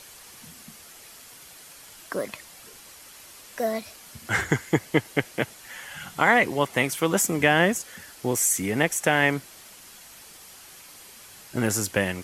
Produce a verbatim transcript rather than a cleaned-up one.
Good. Good. All right. Well, thanks for listening, guys. We'll see you next time. And this has been